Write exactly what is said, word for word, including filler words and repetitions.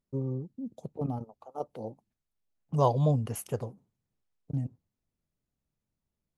いうことなのかなとは思うんですけど、ね。